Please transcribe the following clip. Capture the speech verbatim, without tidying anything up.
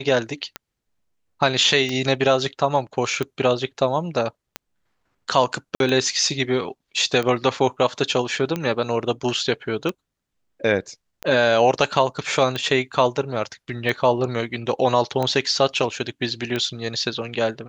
geldik. Hani şey yine birazcık tamam koşluk birazcık tamam da kalkıp böyle eskisi gibi işte World of Warcraft'ta çalışıyordum ya ben orada boost yapıyorduk. Evet. Ee, orada kalkıp şu an şey kaldırmıyor artık bünye kaldırmıyor. Günde on altı on sekiz saat çalışıyorduk biz biliyorsun yeni sezon geldi.